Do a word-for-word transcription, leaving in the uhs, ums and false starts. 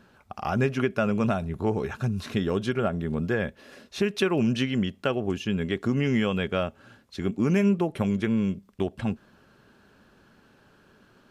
안 해주겠다는 건 아니고 약간 여지를 남긴 건데 실제로 움직임이 있다고 볼 수 있는 게 금융위원회가 지금 은행도 경쟁도 평